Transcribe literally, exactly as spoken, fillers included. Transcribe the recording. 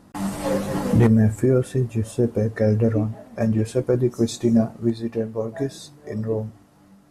The mafiosi Giuseppe Calderone and Giuseppe Di Cristina visited Borghese in Rome.